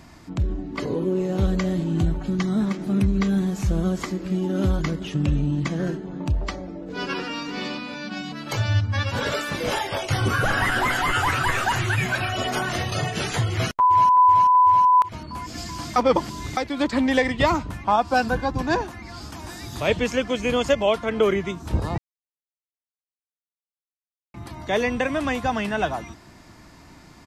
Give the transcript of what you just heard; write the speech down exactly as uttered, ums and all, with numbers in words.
खोया नहीं अपनापन, एहसास की राह चुनी है। अबे भाई तुझे ठंडी लग रही क्या? हाँ पहन रखा तूने? भाई पिछले कुछ दिनों से बहुत ठंड हो रही थी। हाँ। कैलेंडर में मई का महीना लगा दी।